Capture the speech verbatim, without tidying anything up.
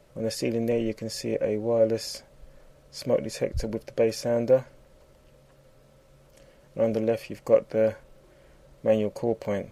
On the ceiling there you can see a wireless smoke detector with the bass sounder. And on the left you've got the manual call point.